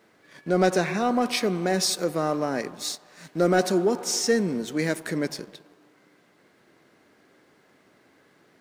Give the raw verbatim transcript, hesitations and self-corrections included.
No matter how much a mess of our lives, no matter what sins we have committed,